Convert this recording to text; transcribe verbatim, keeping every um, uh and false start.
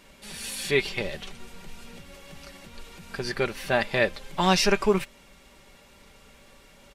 thick head. Because he's got a fat head. Oh, I should have called him